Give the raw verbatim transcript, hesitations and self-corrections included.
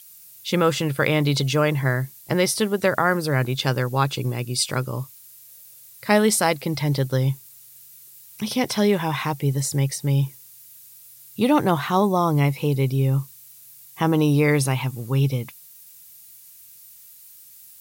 She motioned for Andy to join her, and they stood with their arms around each other watching Maggie struggle. Kylie sighed contentedly. I can't tell you how happy this makes me. You don't know how long I've hated you, how many years I have waited.